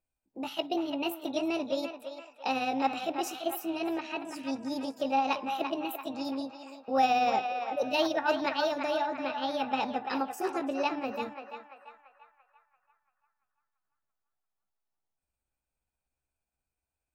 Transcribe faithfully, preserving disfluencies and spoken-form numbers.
باحب إن الناس تيجي لنا البيت، آآ ما باحبش أحس إن أنا ما حدش بييجي لي كده، لأ باحب الناس تيجي لي و وده يقعد معايا وده يقعد معايا، ب بابقى مبسوطة باللمة دي.